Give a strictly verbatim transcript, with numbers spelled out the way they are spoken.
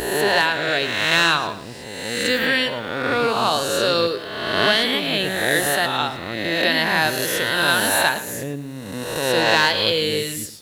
that right now. Different protocols. So when Hanker said, you're going to have a certain amount of sets. So that is